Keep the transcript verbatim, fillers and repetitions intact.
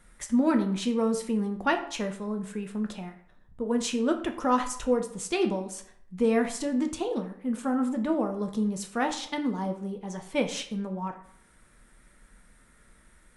Next morning she rose feeling quite cheerful and free from care. But when she looked across towards the stables, there stood the tailor in front of the door, looking as fresh and lively as a fish in the water.